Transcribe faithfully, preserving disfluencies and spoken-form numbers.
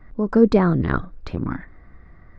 We'll go down now, Tamar.